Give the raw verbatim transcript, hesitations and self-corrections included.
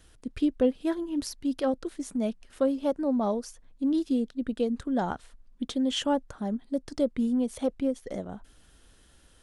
The people, hearing him speak out of his neck, for he had no mouth, immediately began to laugh, which in a short time led to their being as happy as ever.